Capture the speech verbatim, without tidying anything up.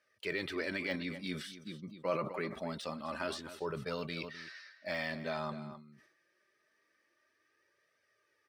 get into it. And again, you've you've you've brought up great points on, on housing affordability and um,